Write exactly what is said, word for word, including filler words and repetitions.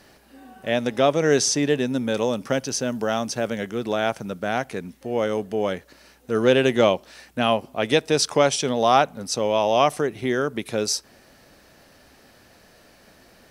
And the governor is seated in the middle, and Prentice M. Brown's having a good laugh in the back, and boy, oh boy, they're ready to go. Now, I get this question a lot, and so I'll offer it here because